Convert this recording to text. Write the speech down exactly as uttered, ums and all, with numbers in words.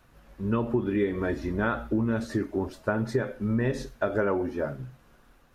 No podria imaginar una circumstància més agreujant.